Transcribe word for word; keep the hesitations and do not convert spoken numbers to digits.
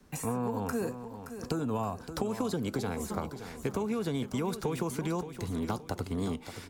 すごくというのは投票所に行くじゃないですか。で投票所に行ってよし投票するよってになった時に